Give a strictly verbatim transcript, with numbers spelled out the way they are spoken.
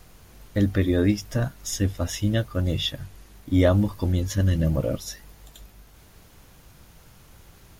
El periodista se fascina con ella y ambos comienzan a enamorarse.